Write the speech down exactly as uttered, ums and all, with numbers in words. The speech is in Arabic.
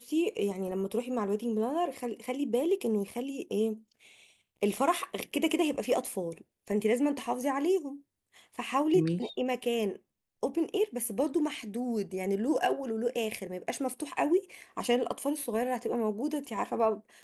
بُصّي، يعني لمّا تروحي مع الwedding planner خل خلّي بالِك إنه يخلّي إيه، الفرح كده، كده هيبقى فيه أطفال، فأنتِ لازمًا تحافظي عليهم، فحاولي ماشي. تنقّي مكان open air بس برضه محدود، يعني له أول وله آخر، ما يبقاش مفتوح أوي عشان الأطفال الصغيرة اللي هتبقى موجودة، أنتِ عارفة بقى